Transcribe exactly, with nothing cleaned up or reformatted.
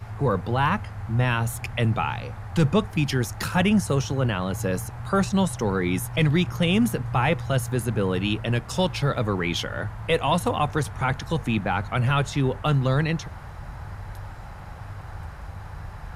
who are Black, masked, and bi. The book features cutting social analysis, personal stories, and reclaims bi plus visibility in a culture of erasure. It also offers practical feedback on how to unlearn and